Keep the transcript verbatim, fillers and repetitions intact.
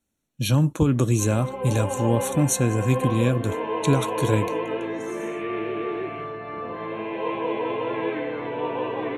Jean-Paul Brizard est la voix française régulière de Clark Gregg.